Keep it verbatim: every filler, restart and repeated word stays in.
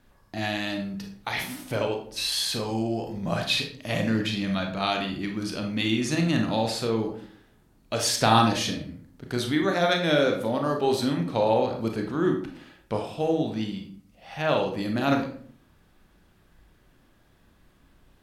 and I felt so much energy in my body. It was amazing and also astonishing, because we were having a vulnerable Zoom call with a group, but holy hell, the amount of